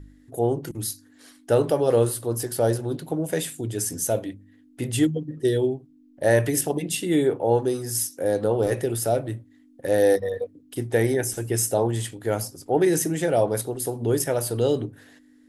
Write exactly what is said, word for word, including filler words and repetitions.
encontros, tanto amorosos quanto sexuais, muito como um fast food, assim, sabe? Pediu, obteu, é, principalmente homens é, não héteros, sabe? É, que tem essa questão de, tipo, que as- homens assim no geral, mas quando são dois se relacionando.